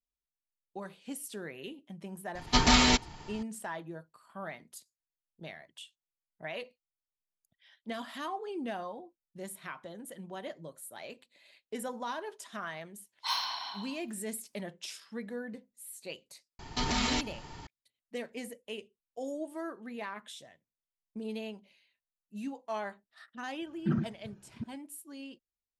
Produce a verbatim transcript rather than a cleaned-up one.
or history and things that have happened inside your current marriage, right? Now, how we know this happens and what it looks like is a lot of times we exist in a triggered state, meaning there is a overreaction, meaning you are highly and intensely